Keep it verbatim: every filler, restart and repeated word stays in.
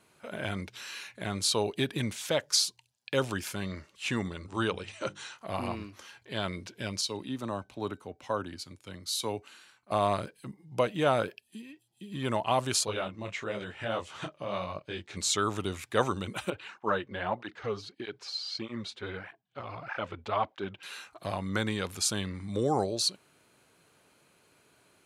And, and so it infects everything human, really. um, mm. and, and so even our political parties and things. So, uh, but yeah, you know, obviously I'd much rather have uh, a conservative government right now, because it seems to uh, have adopted uh, many of the same morals